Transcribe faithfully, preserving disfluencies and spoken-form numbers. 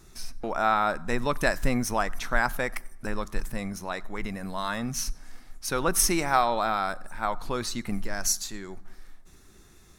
Uh, they looked at things like traffic. They looked at things like waiting in lines. So let's see how uh, how close you can guess to